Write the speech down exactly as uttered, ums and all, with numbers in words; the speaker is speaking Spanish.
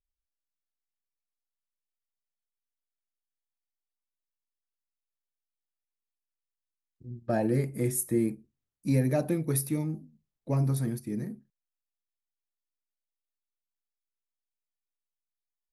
Vale, este, ¿y el gato en cuestión cuántos años tiene?